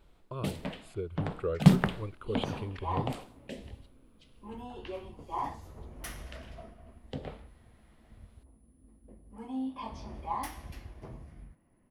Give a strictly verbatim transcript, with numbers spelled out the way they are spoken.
I, said Hoopdriver when the question came to him. 문이 열립니다. 문이 닫힙니다.